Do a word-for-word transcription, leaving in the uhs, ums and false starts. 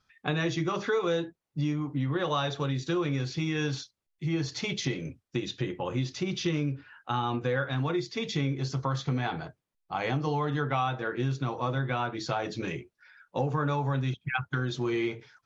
And as you go through it, you you realize what he's doing is he is he is teaching these people. He's teaching um, there, and what he's teaching is the first commandment. I am the Lord your God. There is no other God besides me. Over and over in these chapters, we